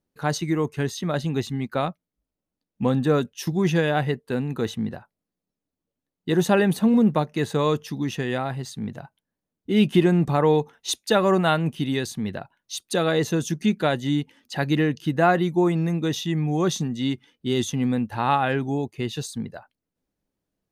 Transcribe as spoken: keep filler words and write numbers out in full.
가시기로 결심하신 것입니까? 먼저 죽으셔야 했던 것입니다. 예루살렘 성문 밖에서 죽으셔야 했습니다. 이 길은 바로 십자가로 난 길이었습니다. 십자가에서 죽기까지 자기를 기다리고 있는 것이 무엇인지 예수님은 다 알고 계셨습니다.